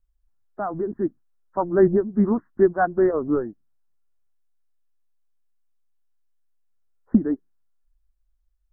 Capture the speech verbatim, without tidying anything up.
Tạo miễn dịch, phòng lây nhiễm virus viêm gan B ở người. Chỉ định